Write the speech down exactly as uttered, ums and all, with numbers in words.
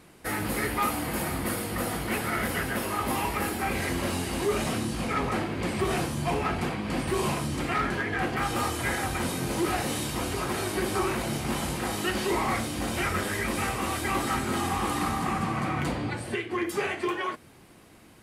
I seek revenge on your